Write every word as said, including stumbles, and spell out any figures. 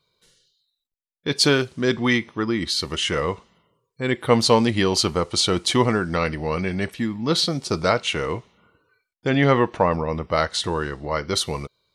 It's a midweek release of a show, and it comes on the heels of episode two hundred ninety-one, and if you listen to that show, then you have a primer on the backstory of why this one